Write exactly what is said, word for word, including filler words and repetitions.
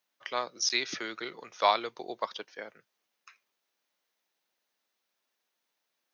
Adler, Seevögel und Wale beobachtet werden.